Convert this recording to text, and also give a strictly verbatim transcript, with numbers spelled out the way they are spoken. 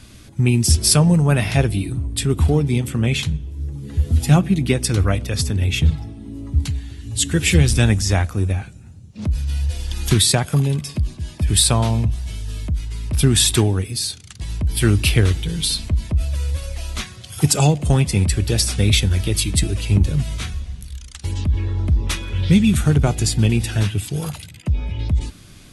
means someone went ahead of you to record the information, to help you to get to the right destination. Scripture has done exactly that. Through sacrament, through song, through stories, through characters. It's all pointing to a destination that gets you to a kingdom. Maybe you've heard about this many times before.